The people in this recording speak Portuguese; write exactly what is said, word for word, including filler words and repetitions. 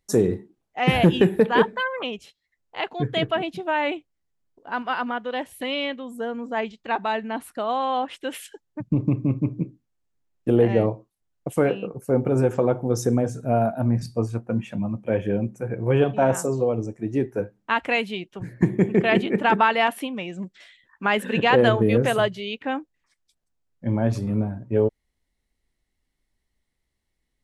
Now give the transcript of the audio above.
Ser. É, exatamente. É, com o tempo a gente vai ama- amadurecendo, os anos aí de trabalho nas costas. Que É, legal. Foi, sim, foi um prazer falar com você, mas a, a minha esposa já está me chamando para janta. Eu vou jantar já. essas horas, acredita? Acredito. Acredito. Trabalho é assim mesmo. Mas É brigadão, viu, pela mesmo? dica. Imagina. Eu